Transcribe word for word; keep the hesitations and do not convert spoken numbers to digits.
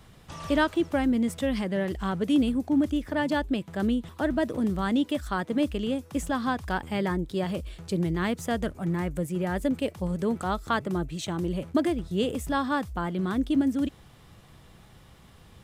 Iraqi prime minister Haider अल आबदी ने हुकूमती खराजात में कमी और बदउनवानी के खात्मे के लिए इस्लाहात का ऐलान किया है, जिनमें नायब सदर और नायब वजीर आजम के ओहदों का खात्मा भी शामिल है। मगर ये इस्लाहात पार्लिमान की मंजूरी